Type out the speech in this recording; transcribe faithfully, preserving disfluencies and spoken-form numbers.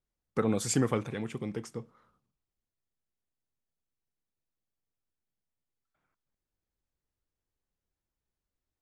pero no sé si me faltaría mucho contexto.